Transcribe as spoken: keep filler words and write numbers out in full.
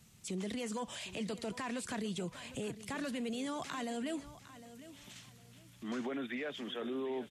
del riesgo, el doctor Carlos Carrillo. Eh, Carlos, bienvenido a la W. Muy buenos días, un saludo